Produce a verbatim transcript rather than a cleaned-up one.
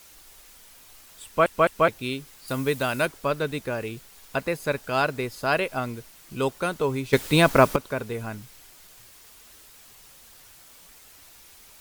ਸਪਸ਼ਟ ਕਿ ਸੰਵਿਧਾਨਕ ਪਦ ਅਧਿਕਾਰੀ ਅਤੇ ਸਰਕਾਰ ਦੇ ਸਾਰੇ ਅੰਗ ਲੋਕਾਂ ਤੋਂ ਹੀ ਸ਼ਕਤੀਆਂ ਪ੍ਰਾਪਤ ਕਰਦੇ ਹਨ।